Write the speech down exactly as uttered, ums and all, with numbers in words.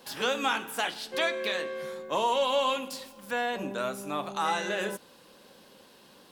Trümmern, zerstückeln. Und wenn das noch alles